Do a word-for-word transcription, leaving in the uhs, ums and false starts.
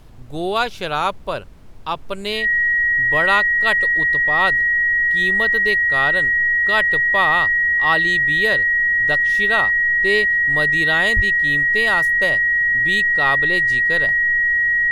गोवा शराब पर अपने बड़ा घट्ट उत्पाद कीमत दे कारण घट्ट भाऽ आह्‌ली बीयर, द्राक्षिरा ते मदिराएं दी कीमतें आस्तै बी काबले-जिकर ऐ।